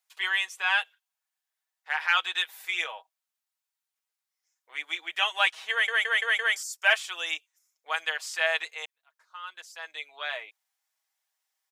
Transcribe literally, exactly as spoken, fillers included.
experience that? How did it feel? We, we, we don't like hearing, hearing, hearing, hearing, especially when they're said in a condescending way.